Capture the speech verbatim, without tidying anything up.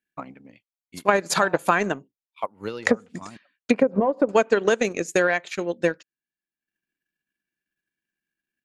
fine to me. That's why it's hard to find them. Really hard to find them. Because most of what they're living is their actual, their